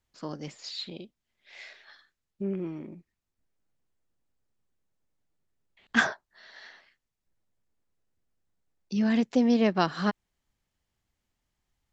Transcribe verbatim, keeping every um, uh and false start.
そうですし。うん。あ、言われてみれば、はい。